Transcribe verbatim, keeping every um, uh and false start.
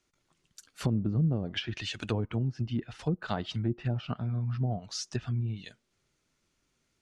Von besonderer geschichtlicher Bedeutung sind die erfolgreichen militärischen Engagements der Familie.